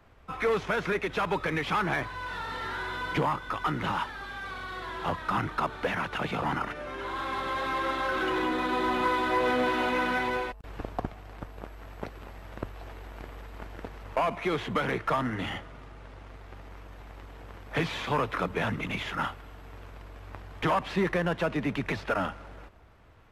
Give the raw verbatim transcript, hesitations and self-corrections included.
आपके उस फैसले के चाबुक का निशान है जो आंख का अंधा और कान का बहरा था, योर ऑनर। आपके उस बहरे कान ने इस औरत का बयान भी नहीं सुना जो आपसे यह कहना चाहती थी कि किस तरह